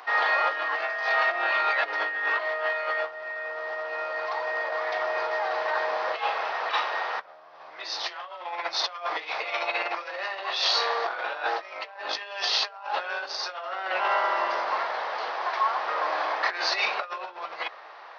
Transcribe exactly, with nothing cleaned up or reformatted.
Miss Jones taught me English, but I think I just shot her son, 'cause he owed me.